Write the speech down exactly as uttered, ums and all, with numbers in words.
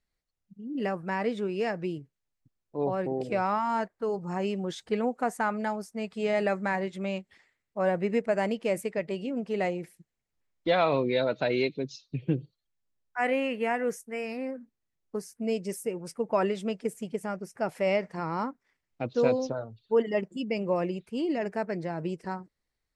Love marriage हुई है अभी। और ओहो। क्या तो भाई मुश्किलों का सामना उसने किया है लव मैरिज में। और अभी भी पता नहीं कैसे कटेगी उनकी लाइफ। क्या हो गया बताइए कुछ। अरे यार उसने उसने जिससे उसको कॉलेज में किसी के साथ उसका अफेयर था। तो अच्छा अच्छा। वो लड़की बंगाली थी, लड़का पंजाबी था।